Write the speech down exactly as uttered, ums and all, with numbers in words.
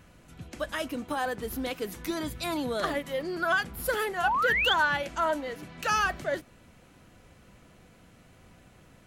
But I can pilot this mech as good as anyone. I did not sign up to die on this godforsaken...